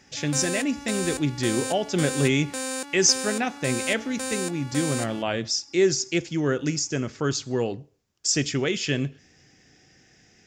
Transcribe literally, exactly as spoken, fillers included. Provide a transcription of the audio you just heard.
And anything that we do ultimately is for nothing. Everything we do in our lives is, if you were at least in a first world situation,